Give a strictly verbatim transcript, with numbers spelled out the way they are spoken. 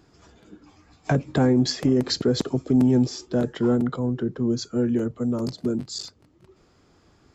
At times he expressed opinions that ran counter to his earlier pronouncements.